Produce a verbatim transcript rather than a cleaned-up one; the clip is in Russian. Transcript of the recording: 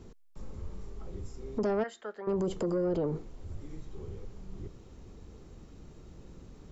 давай что то нибудь поговорим